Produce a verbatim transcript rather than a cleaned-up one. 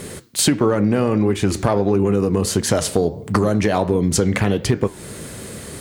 Super Unknown, which is probably one of the most successful grunge albums and kind of typical